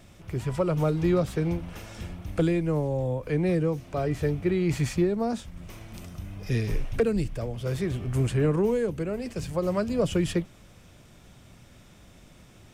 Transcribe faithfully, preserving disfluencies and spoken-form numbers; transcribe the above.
que se fue a las Maldivas en pleno enero, país en crisis y demás. Eh, peronista, vamos a decir, un señor Rubeo, peronista, se fue a las Maldivas, hoy se